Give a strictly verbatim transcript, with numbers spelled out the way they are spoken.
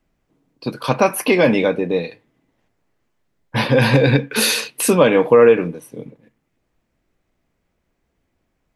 ちょっと片付けが苦手で、妻に怒られるんですよね。